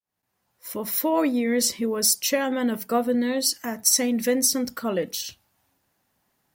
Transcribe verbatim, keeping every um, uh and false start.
For four years he was chairman of governors at Saint Vincent College.